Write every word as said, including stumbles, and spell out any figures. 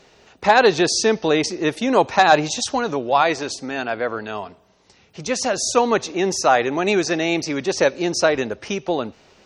Pat is just simply, if you know Pat, he's just one of the wisest men I've ever known. He just has so much insight. And when he was in Ames, he would just have insight into people and